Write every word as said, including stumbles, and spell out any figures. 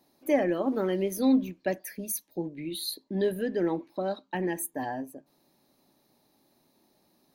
Il était alors dans la maison du patrice Probus, neveu de l'empereur Anastase.